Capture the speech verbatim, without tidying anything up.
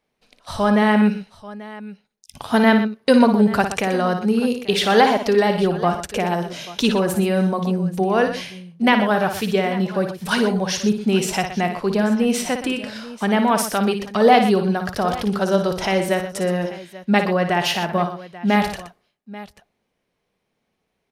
hanem, hanem, hanem önmagunkat kell adni, és a lehető legjobbat kell kihozni önmagunkból, nem arra figyelni, hogy vajon most mit nézhetnek, hogyan nézhetik, hanem azt, amit a legjobbnak tartunk az adott helyzet megoldásába. Mert, mert